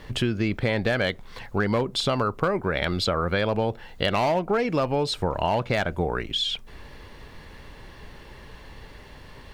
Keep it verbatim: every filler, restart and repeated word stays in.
to the pandemic, remote summer programs are available in all grade levels for all categories.